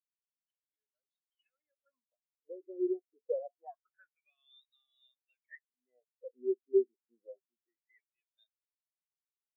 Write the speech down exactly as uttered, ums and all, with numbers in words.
Very, very lucky for us, yeah, because of our, our location near the movie studios, we do see a few events.